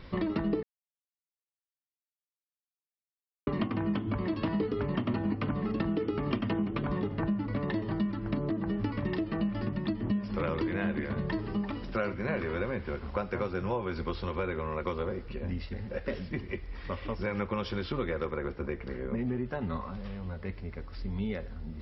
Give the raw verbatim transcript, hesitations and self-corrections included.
Straordinario, eh? Straordinario, veramente, quante cose nuove si possono fare con una cosa vecchia. Dici? Eh, sì. Non conosce nessuno che adopera questa tecnica. Ma in verità no, è una tecnica così mia,